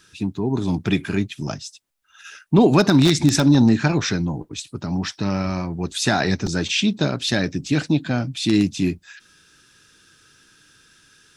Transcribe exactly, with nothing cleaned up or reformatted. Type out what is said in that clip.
каким-то образом прикрыть власть. Ну, в этом есть, несомненно, и хорошая новость, потому что вот вся эта защита, вся эта техника, все эти